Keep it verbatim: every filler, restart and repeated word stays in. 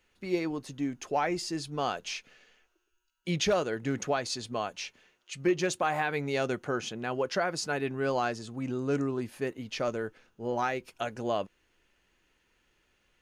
be able to do twice as much, each other do twice as much, just by having the other person. Now, what Travis and I didn't realize is we literally fit each other like a glove.